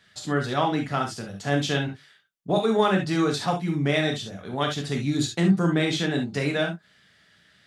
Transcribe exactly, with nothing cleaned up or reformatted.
customers. They all need constant attention. What we want to do is help you manage that. We want you to use information and data